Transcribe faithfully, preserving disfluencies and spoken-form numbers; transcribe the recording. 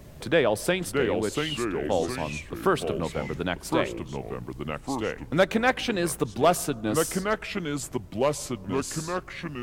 Today, All Saints Day, which falls on the first of November, the next day. And that connection is the blessedness. That connection is the blessedness.